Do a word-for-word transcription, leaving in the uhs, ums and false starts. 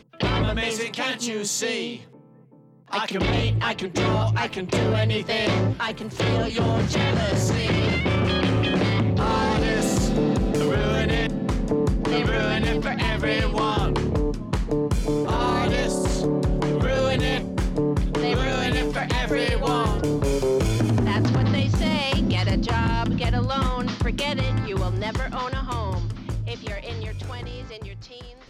I'm amazing, can't you see? I can paint, I can draw, I can do anything. I can feel your jealousy. Artists ruin it, they ruin it for everyone. Artists ruin it, they ruin it for everyone. That's what they say, get a job, get a loan. Forget it, you will never own a home. If you're in your twenties, in your teens.